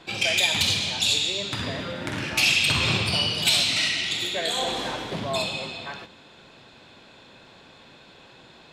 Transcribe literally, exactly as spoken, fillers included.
Cái đàn is in that you guys play basketball in